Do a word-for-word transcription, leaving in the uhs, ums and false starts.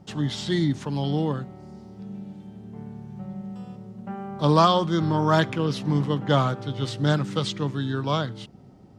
to receive from the Lord. Allow the miraculous move of God to just manifest over your lives.